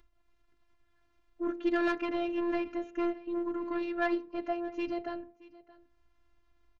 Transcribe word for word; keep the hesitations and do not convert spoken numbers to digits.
Ur-kirolak ere egin daitezke inguruko ibai eta aintziretan.